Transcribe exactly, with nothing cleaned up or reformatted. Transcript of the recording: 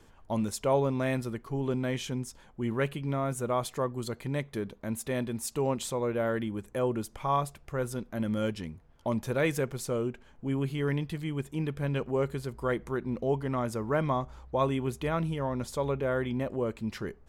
On the stolen lands of the Kulin nations, we recognise that our struggles are connected and stand in staunch solidarity with elders past, present and emerging. On today's episode, we will hear an interview with Independent Workers of Great Britain organiser Rema while he was down here on a solidarity networking trip.